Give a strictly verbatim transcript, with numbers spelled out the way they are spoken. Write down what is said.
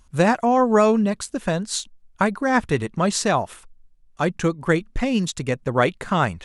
That R row next the fence, I grafted it myself. I took great pains to get the right kind.